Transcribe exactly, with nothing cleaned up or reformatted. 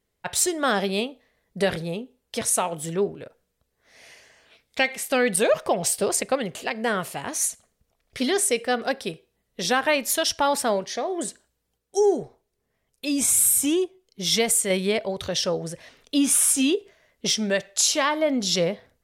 absolument rien de rien qui ressort du lot, là. Fait que c'est un dur constat, c'est comme une claque d'en face. Puis là, c'est comme, OK, j'arrête ça, je passe à autre chose. Ou, ici, j'essayais autre chose. Ici, je me challengeais